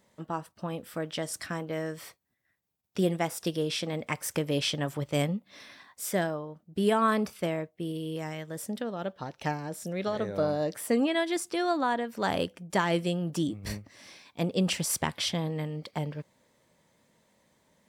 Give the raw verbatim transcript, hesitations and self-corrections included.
jump-off point for just kind of the investigation and excavation of within. So beyond therapy, I listen to a lot of podcasts and read a lot yeah. of books and, you know, just do a lot of like diving deep mm-hmm. and introspection and, and